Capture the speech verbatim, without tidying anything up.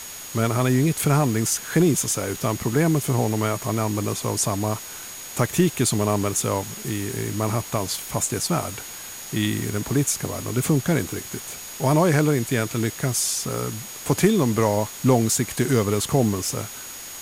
Men han är ju inget förhandlingsgeni så att säga, utan problemet för honom är att han använder sig av samma taktiker som man använder sig av i, i Manhattans fastighetsvärld, i den politiska världen, och det funkar inte riktigt. Och han har ju heller inte egentligen lyckats eh, få till någon bra långsiktig överenskommelse